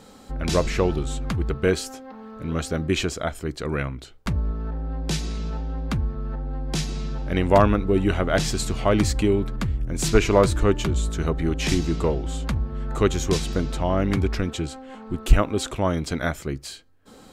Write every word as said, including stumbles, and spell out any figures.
and rub shoulders with the best and most ambitious athletes around. An environment where you have access to highly skilled and specialized coaches to help you achieve your goals. Coaches who have spent time in the trenches with countless clients and athletes,